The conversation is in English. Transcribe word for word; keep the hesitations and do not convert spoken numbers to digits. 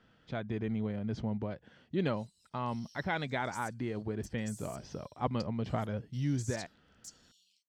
which I did anyway on this one. But, you know, um, I kind of got an idea of where the fans are. So I'm going to try to use that